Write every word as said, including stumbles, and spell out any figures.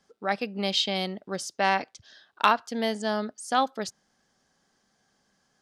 recognition, respect, optimism, self-respect,